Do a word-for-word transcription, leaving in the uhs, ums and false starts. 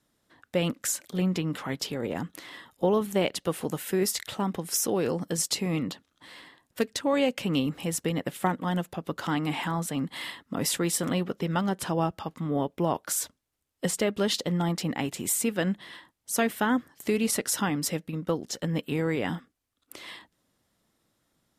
banks' lending criteria. All of that before the first clump of soil is turned. Victoria Kingi has been at the front line of Papakainga housing, most recently with the Mangatawa Papamoa blocks. Established in nineteen eighty-seven, so far thirty-six homes have been built in the area.